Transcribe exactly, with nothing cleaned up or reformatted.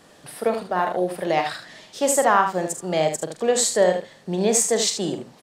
vruchtbaar overleg gisteravond met het cluster ministersteam.